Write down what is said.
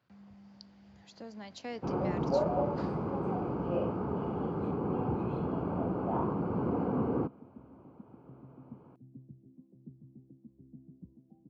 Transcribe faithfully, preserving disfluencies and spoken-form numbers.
что означает имя артем?